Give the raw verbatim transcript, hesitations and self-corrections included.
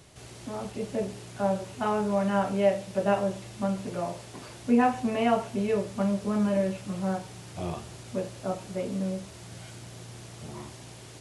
Well, she said uh, the flowers weren't out yet, but that was months ago. We have some mail for you. One, one letter is from her. Oh. With up-to-date news.